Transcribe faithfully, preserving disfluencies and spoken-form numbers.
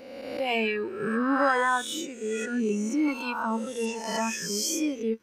对，如果要去临近的地方，或者是比较熟悉的地方，